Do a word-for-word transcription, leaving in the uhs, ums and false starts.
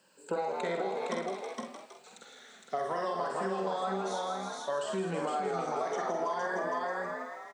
Thermal cable, cable. I've run all my fuel lines, or excuse me, my uh, electrical wiring.